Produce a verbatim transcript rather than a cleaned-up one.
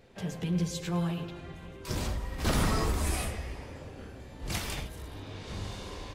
has been destroyed.